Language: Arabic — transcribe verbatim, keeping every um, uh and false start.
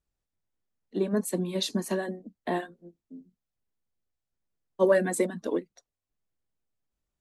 ليه ما نسميهاش مثلا آم، قوامة زي ما انت قلت؟